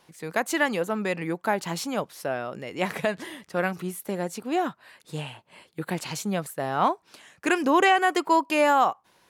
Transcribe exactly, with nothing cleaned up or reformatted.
까칠한 여선배를 욕할 자신이 없어요. 네, 약간 저랑 비슷해가지고요. 예, 욕할 자신이 없어요. 그럼 노래 하나 듣고 올게요.